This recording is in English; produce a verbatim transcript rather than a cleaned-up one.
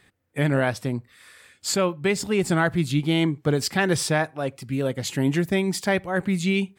Interesting. So basically it's an R P G game, but it's kind of set like to be like a Stranger Things type R P G.